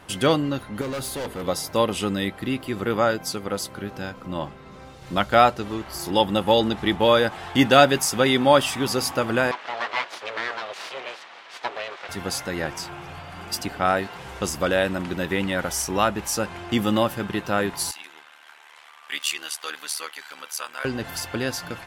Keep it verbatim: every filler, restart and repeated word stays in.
Жденных голосов и восторженные крики врываются в раскрытое окно. Накатывают, словно волны прибоя, и давят своей мощью, заставляя противостоять. Стихают, позволяя на мгновение расслабиться, и вновь обретают силу. Причина столь высоких эмоциональных всплесков